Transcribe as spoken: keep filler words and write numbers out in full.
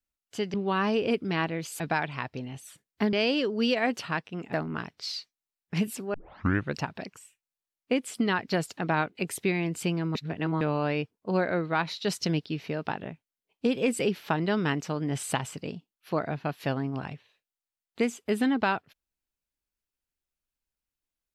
to why it matters about happiness. And today we are talking so much. It's one of my favorite topics. It's not just about experiencing emotional joy or a rush just to make you feel better. It is a fundamental necessity for a fulfilling life. This isn't about